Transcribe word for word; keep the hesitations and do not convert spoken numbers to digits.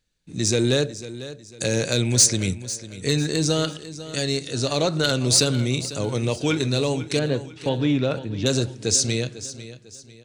لزلات المسلمين. إذا يعني إذا أردنا أن نسمي أو أن نقول إن لهم كانت فضيلة إنجازت التسمية